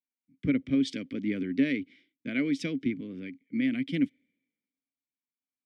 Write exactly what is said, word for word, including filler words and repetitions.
put a post up the other day that I always tell people, like, man, I can't